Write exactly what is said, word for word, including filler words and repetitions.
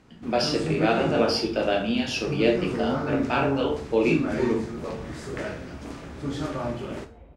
Va ser privada de la ciutadania soviètica per part del Politburó.